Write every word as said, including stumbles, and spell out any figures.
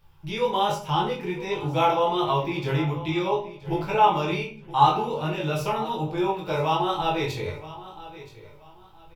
વાનગીઓમાં સ્થાનિક રીતે ઉગાડવામાં આવતી જડીબુટ્ટીઓ, બુખરા મરી, આદુ અને લસણનો ઉપયોગ કરવામાં આવે છે.